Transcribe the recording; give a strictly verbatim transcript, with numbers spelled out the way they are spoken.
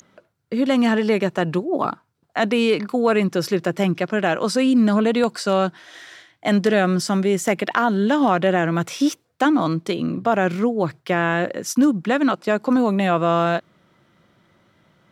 hur länge har det legat där då? Det går inte att sluta tänka på det där. Och så innehåller det också en dröm som vi säkert alla har, det där om att hitta någonting. Bara råka snubbla över något. Jag kommer ihåg när jag var